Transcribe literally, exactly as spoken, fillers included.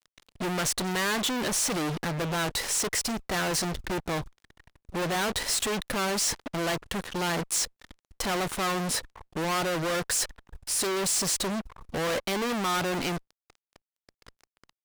You must imagine a city of about sixty thousand people, without streetcars, electric lights, telephones, waterworks, sewer system, or any modern in